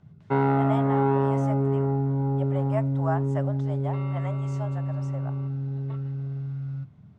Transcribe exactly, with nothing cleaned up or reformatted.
La nena volia ser actriu i aprengué a actuar, segons ella, prenent lliçons a casa seva.